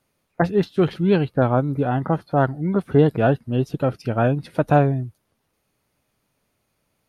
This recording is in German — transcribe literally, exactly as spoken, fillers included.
Was ist so schwierig daran, die Einkaufswagen ungefähr gleichmäßig auf die Reihen zu verteilen?